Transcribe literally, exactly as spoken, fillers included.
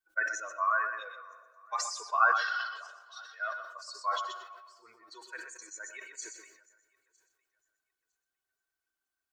bei dieser Wahl, äh, was zur Wahl stand, ja, und was zur Wahl steht. Und insofern ist dieses Ergebnis jetzt nicht